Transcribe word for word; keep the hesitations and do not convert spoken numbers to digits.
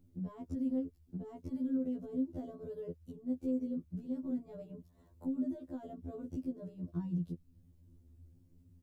ബാറ്ററികൾ ബാറ്ററികളുടെ വരും തലമുറകൾ ഇന്നത്തേതിലും വില കുറഞ്ഞവയും കൂടുതൽ കാലം പ്രവർത്തിക്കുന്നവയും ആയിരിക്കും.